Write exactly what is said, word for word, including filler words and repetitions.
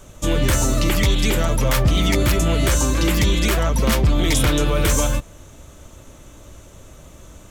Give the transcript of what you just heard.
Money I go give you the rubber, give you the money I go give you the rubber. Miss I never never.